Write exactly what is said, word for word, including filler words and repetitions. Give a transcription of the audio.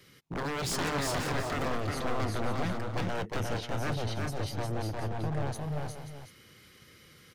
Універсальна слова слова подає тисячу градусів стосовно температури.